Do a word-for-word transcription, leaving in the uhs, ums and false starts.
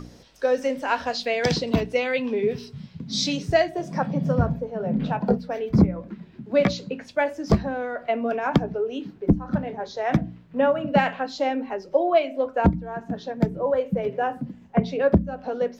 goes into Achashverosh in her daring move. She says this Kapitel of Tehillim, chapter twenty-two, which expresses her emunah, her belief, bitachon in Hashem, knowing that Hashem has always looked after us, Hashem has always saved us, and she opens up her lips